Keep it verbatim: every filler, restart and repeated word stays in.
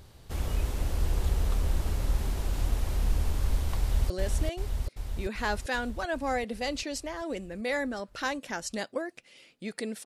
Listening. You have found one of our adventures now in the Marimel Podcast Network. You can